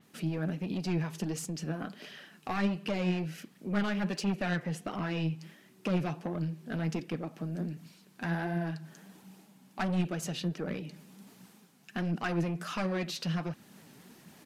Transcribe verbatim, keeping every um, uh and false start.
for you, and I think you do have to listen to that. I gave, when I had the two therapists that I gave up on, and I did give up on them, uh, I knew by session three. And I was encouraged to have a